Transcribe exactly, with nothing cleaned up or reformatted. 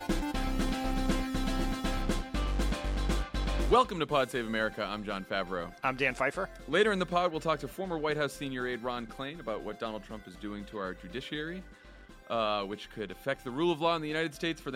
Welcome to Pod Save America. I'm John Favreau. I'm Dan Pfeiffer. Later in the pod, we'll talk to former White House senior aide Ron Klain about what Donald Trump is doing to our judiciary, uh, which could affect the rule of law in the United States for the